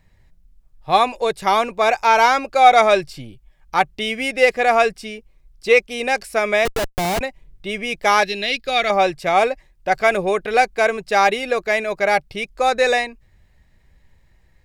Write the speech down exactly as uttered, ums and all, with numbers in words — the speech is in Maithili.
हम ओछाओन पर आराम कऽ रहल छी आ टीवी देख रहल छी। चेक इनक समय जखन टीवी काज नहि कऽ रहल छल तखन होटलक कर्मचारी लोकनि ओकरा ठीक कऽ देलनि।